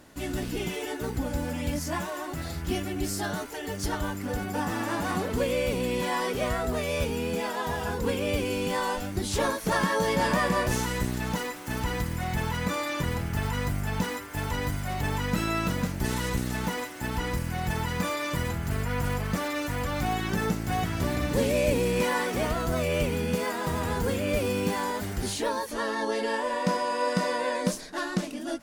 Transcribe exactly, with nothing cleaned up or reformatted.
In the heat and the word is out, giving you something to talk about. We are, yeah, we are, we are the Surefire Winners. We are, yeah, we are, we are the Surefire Winners.